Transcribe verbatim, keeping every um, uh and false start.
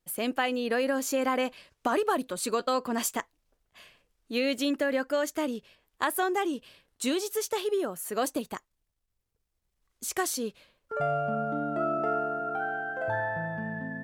先輩にいろいろ教えられ、バリバリと仕事をこなした。友人と旅行したり遊んだり、充実した日々を過ごしていた。しかし